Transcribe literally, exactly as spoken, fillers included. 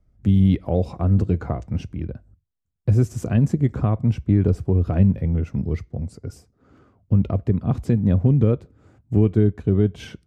wie auch andere Kartenspiele. Es ist das einzige Kartenspiel, das wohl rein englischen Ursprungs ist. Und ab dem achtzehnten Jahrhundert wurde Cribbage